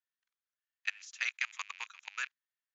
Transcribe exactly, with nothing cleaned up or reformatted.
It is taken from the Book of Philippians.